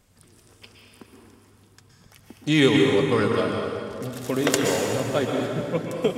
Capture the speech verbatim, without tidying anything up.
いいよ、これから。これ以上やばい。